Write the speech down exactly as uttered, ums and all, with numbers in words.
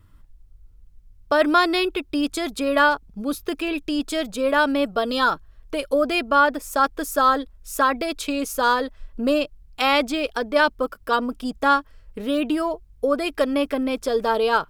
permanent teacher जेह्ड़ा मुस्तकिल teacher जेह्ड़ा में बनेआ ते ओह्दे बाद सत्त साल साड्ढे छे साल में ऐज ए अध्यापक कम्म कीता रेडियो ओह्दे कन्नै कन्नै चलदा रेहा